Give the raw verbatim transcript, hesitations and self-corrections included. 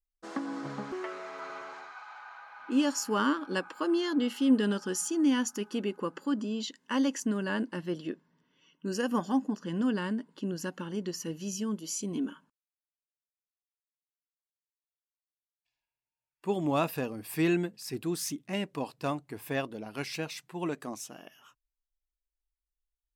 Hier soir, la première du film de notre cinéaste québécois prodige, Alex Nolan, avait lieu. Nous avons rencontré Nolan qui nous a parlé de sa vision du cinéma. Pour moi, faire un film, c'est aussi important que faire de la recherche pour le cancer.